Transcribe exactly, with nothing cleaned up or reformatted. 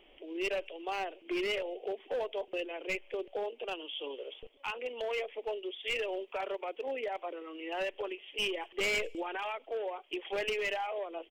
pudiera tomar video o fotos del arresto contra nosotros. Ángel Moya fue conducido en un carro patrulla para la unidad de policía de Guanabacoa y fue liberado a las